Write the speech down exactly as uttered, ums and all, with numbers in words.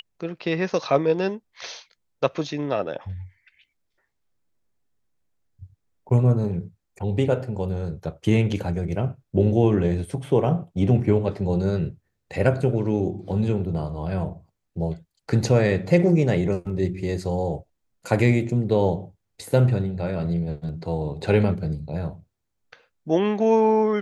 그렇게 해서 가면은 나쁘지는 않아요. 그러면은 경비 같은 거는 그러니까 비행기 가격이랑 몽골 내에서 숙소랑 이동 비용 같은 거는 대략적으로 어느 정도 나와요? 뭐 근처에 태국이나 이런 데에 비해서 가격이 좀 더 비싼 편인가요? 아니면 더 저렴한 편인가요? 몽골